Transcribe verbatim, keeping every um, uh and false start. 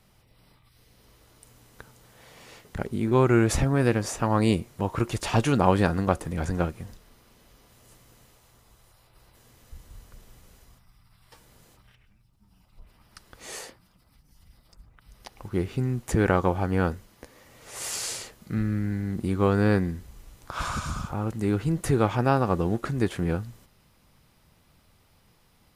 그러니까 이거를 사용해야 될 상황이 뭐 그렇게 자주 나오진 않는 것 같아, 내가 생각하기엔. 오케이, 힌트라고 하면 음 이거는 하, 아 근데 이거 힌트가 하나하나가 너무 큰데 주면